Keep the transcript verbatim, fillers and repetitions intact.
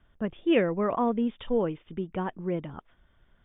But here were all these toys to be got rid of.